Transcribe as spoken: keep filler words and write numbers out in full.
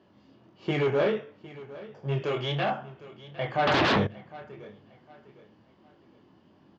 Hirudoid, Neutrogena, and Cartigain.